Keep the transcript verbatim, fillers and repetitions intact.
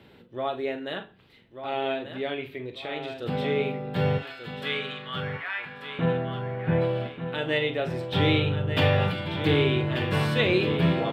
right at the end there. Right uh, the, the only thing that changes, does G, does G, minor, G, minor, and then he does his G, and then he does his G and C.